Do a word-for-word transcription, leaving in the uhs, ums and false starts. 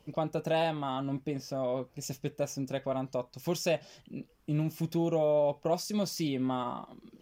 cinquantatré, ma non penso che si aspettasse un tre quarantotto. Forse in un futuro prossimo sì, ma